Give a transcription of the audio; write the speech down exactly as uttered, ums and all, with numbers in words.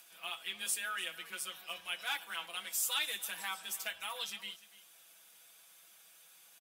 uh, in this area because of, of my background, but I'm excited to have this technology be